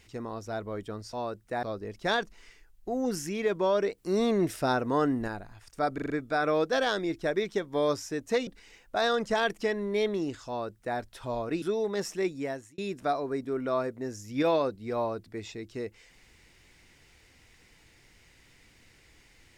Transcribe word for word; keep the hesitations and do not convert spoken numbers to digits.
که ما آذربایجان صادر کرد، او زیر بار این فرمان نرفت و به برادر امیرکبیر که واسطه بیان کرد که نمیخواد در تاریخ او مثل یزید و عبیدالله ابن زیاد یاد بشه که